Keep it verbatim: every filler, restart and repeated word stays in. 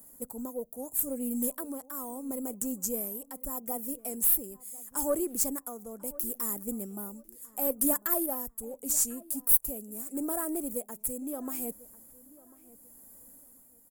Nĩ kuma gũkũ bũrũri-inĩ amwe ao marĩ ma D J, atangathi, M C, ahũri mbica na athondeki a thinema. Endia a iratũ ici Kicks Kenya nĩ maranĩrĩire atĩ nĩo mahetwo